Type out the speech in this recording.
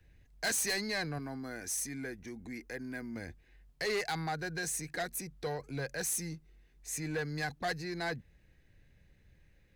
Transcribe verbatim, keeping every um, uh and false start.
Esia nye nɔnɔme si le dzogoe ene me eye amadede sikatitɔ le esi si le miakpadzi na